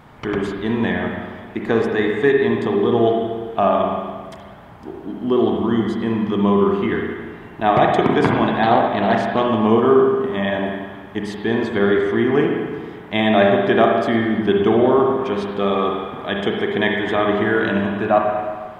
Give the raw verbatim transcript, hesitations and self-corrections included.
in there because they fit into little uh, little grooves in the motor here. Now I took this one out and I spun the motor and it spins very freely, and I hooked it up to the door. Just uh, I took the connectors out of here and hooked it up